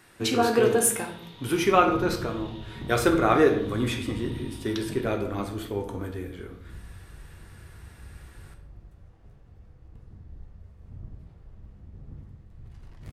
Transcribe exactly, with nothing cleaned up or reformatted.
Vzrušivá prostě groteska. Vzrušivá groteska, no. Já jsem právě, oni všichni chtějí vždycky dát do názvu slovo komedie, že jo.